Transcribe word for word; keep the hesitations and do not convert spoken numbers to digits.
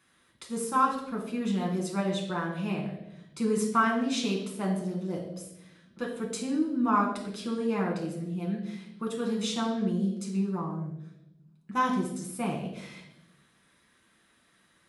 to the soft profusion of his reddish-brown hair, to his finely shaped, sensitive lips, but for two marked peculiarities in him which would have shown me to be wrong. That is to say,